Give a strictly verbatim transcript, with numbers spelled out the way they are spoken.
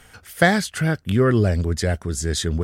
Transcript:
Fast-track your language acquisition with